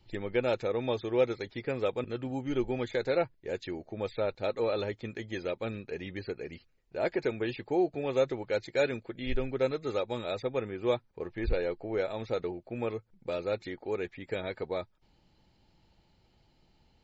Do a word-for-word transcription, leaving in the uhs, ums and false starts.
ke magana a taron masu ruwa da tsaki kan zaben na dubu biyu da goma sha tara ya ce hukumar sa ta ɗau alhakin ɗage zaben ɗari bisa ɗari. Da aka tambaye shi ko hukumar za ta buƙaci ƙarin kuɗi don gudanar da zaben a Asabar mai zuwa, Farfesa Yakubu ya amsa da hukumar ba za ta yi ƙorafi kan haka ba.